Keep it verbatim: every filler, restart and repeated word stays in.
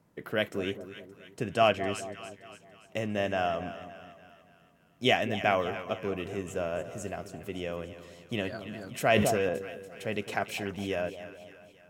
correctly to the Dodgers, and then um, yeah, and then Bauer uploaded his uh, his announcement video, and you know yeah, yeah. tried to tried to capture the uh,